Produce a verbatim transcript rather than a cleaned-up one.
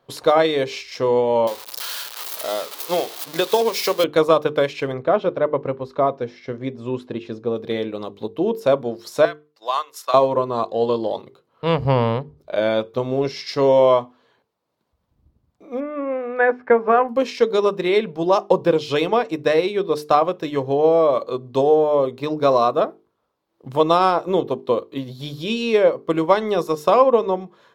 Пускає, що ну, для того, щоб казати те, що він каже, треба припускати, що від зустрічі з Галадріеллю на плоту це був все план Саурона all along. Угу. Е, тому що не сказав би, що Галадріель була одержима ідеєю доставити його до Гіл-Галада. Вона, ну, тобто, її полювання за Сауроном